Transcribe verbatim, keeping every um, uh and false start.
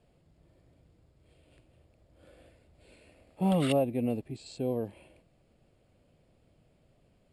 Oh, I'm glad to get another piece of silver.